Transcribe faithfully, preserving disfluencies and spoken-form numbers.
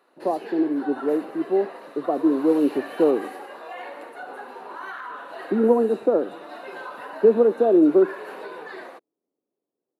proximity with great people is by being willing to serve. Being willing to serve. Here's what it said in verse